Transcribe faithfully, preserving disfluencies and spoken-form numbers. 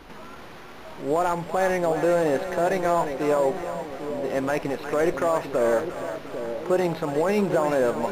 What I'm planning on doing is cutting off the oak and making it straight across there, putting some wings on it of